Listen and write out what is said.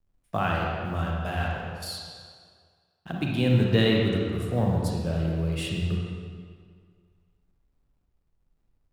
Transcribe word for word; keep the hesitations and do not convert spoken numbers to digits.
fight my battles. I begin the day with a performance evaluation